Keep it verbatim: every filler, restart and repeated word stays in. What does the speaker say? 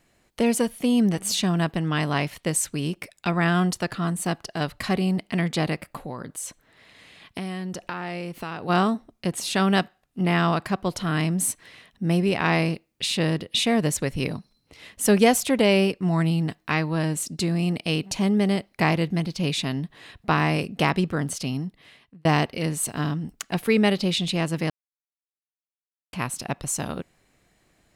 There's a theme that's shown up in my life this week around the concept of cutting energetic cords. And I thought, well, it's shown up now a couple times. Maybe I should share this with you. So yesterday morning, I was doing a ten minute guided meditation by Gabby Bernstein. That is um, a free meditation she has available in the podcast episode.